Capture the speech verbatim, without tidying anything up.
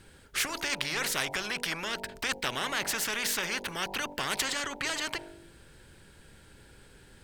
શું તે ગિયર સાયકલની કિંમત તે તમામ એક્સેસરીઝ સહિત માત્ર પાંચ હજાર રૂપિયા જ હતી?